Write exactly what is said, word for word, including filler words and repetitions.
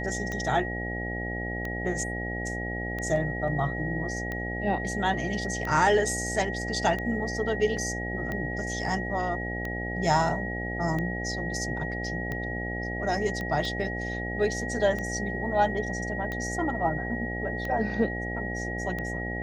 dass ich nicht alles selber machen muss. Ja. Ich meine eh nicht, dass ich alles selbst gestalten muss oder will, dass ich einfach, ja, ähm, so ein bisschen aktiv bin. Oder hier zum Beispiel, wo ich sitze, da ist es ziemlich unordentlich, dass ich da mal zusammenräume. Ich weiß, das kann ich sagen.